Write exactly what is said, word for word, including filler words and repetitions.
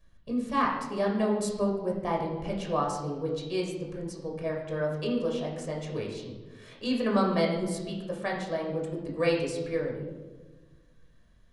In fact, the unknown spoke with that impetuosity which is the principal character of English accentuation, even among men who speak the French language with the greatest purity.